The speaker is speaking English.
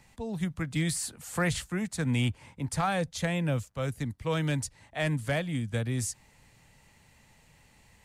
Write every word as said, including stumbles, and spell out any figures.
People who produce fresh fruit and the entire chain of both employment and value that is